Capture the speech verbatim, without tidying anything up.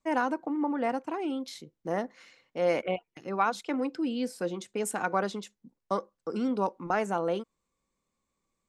considerada como uma mulher atraente, né? É, é, eu acho que é muito isso. A gente pensa, agora a gente a- indo mais além